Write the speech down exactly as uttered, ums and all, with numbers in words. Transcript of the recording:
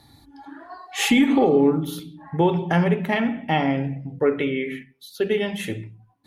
She holds both American and British citizenship.